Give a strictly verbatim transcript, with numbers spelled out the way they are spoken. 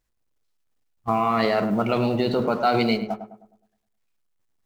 हाँ यार, मतलब मुझे तो पता भी नहीं था।